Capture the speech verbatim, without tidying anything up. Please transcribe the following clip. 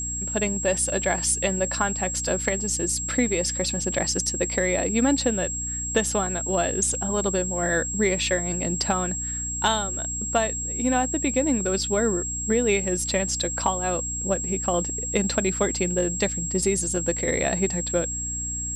Putting this address in the context of Francis's previous Christmas addresses to the Curia, you mentioned that this one was a little bit more reassuring in tone. Um, but, you know, at the beginning, those were really his chance to call out what he called in twenty fourteen the different diseases of the Curia. He talked about